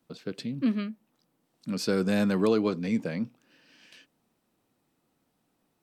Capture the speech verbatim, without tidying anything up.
was fifteen. Mm-hmm. And so then there really wasn't anything.